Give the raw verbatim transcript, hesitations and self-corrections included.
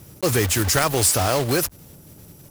Elevate your travel style with